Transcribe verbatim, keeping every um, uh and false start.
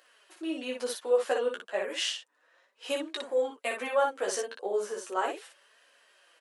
Let me leave this poor fellow to perish, him to whom everyone present owes his life.